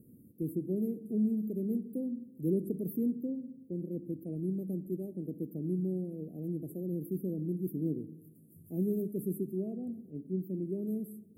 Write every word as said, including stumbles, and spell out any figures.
que supone un incremento del ocho por ciento con respecto a la misma cantidad, con respecto al mismo al año pasado, el ejercicio dos mil diecinueve, año en el que se situaba en quince millones